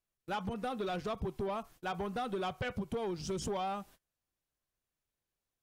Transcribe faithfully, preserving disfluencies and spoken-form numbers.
l'abondance de la joie pour toi, l'abondance de la paix pour toi ce soir.